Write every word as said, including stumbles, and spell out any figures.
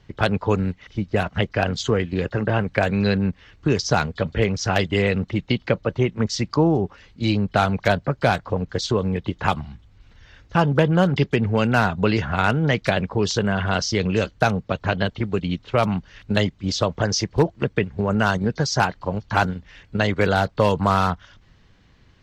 พันคนที่อยากให้การช่วยเหลือทางด้านการเงินเพื่อสร้างกำแพงชายแดนที่ติดกับประเทศเม็กซิโกอิงตามการประกาศของกระทรวงยุติธรรมท่านแบนนันที่เป็นหัวหน้าบริหารในการโฆษณาหาเสียงเลือกตั้งประธานาธิบดีทรัมป์ในปีสองพันสิบหกและเป็นหัวหน้ายุทธศาสตร์ของท่านในเวลาต่อมา